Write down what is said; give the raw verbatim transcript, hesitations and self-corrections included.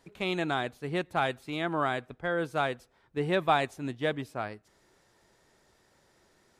the Canaanites, the Hittites, the Amorites, the Perizzites, the Hivites, and the Jebusites.